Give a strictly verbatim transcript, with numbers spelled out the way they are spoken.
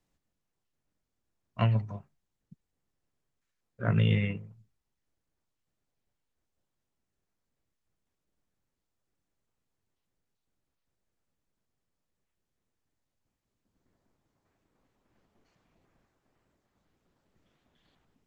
اه والله. يعني